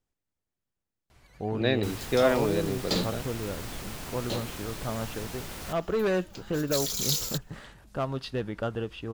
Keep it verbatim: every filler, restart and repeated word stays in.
और नहीं नहीं इसके बारे में मुझे नहीं पता था. Πολύ γνωστό თამაშები. Α, პრივეტ, ხელი დაუხმიე. გამოჩნდები კადრებში.